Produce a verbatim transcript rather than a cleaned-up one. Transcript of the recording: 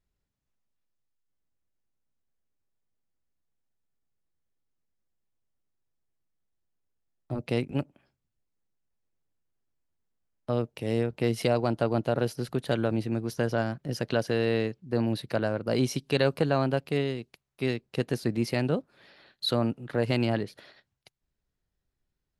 Ok, no, ok, ok, sí, aguanta, aguanta el resto escucharlo. A mí sí me gusta esa, esa clase de, de música, la verdad. Y sí creo que la banda que, que, que te estoy diciendo son re geniales.